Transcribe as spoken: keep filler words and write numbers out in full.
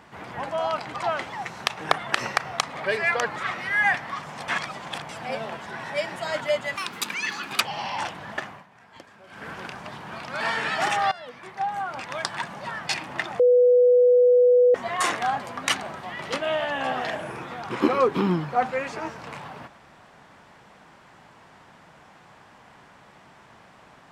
Peyton, start. Peyton side, J J. Coach, start finishing.